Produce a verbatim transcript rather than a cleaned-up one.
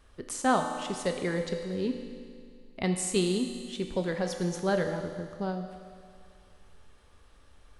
But sell, she said irritably. And see, she pulled her husband's letter out of her glove.